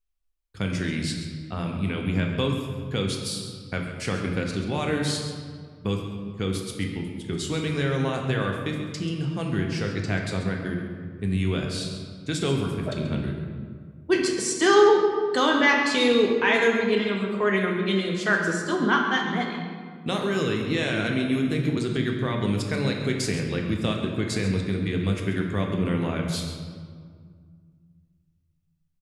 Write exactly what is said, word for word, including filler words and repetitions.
countries. Um, you know, we have both coasts have shark-infested waters. Both coasts, people go swimming there a lot. There are fifteen hundred shark attacks on record in the U S. Just over fifteen hundred. Which still, going back to either beginning of recording or beginning of sharks, is still not that many. Not really, yeah. I mean, you would think it was a bigger problem. It's kind of like quicksand. Like, we thought that quicksand was going to be a much bigger problem in our lives.